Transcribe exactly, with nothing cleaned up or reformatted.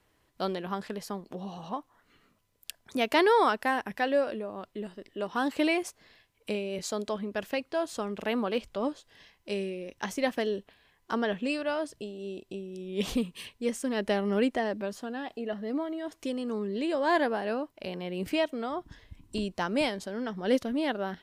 donde los ángeles son... ¡Oh! Y acá no, acá, acá lo, lo, los, los ángeles eh, son todos imperfectos, son re molestos. Eh, Aziraphale ama los libros y, y, y es una ternurita de persona. Y los demonios tienen un lío bárbaro en el infierno y también son unos molestos mierda.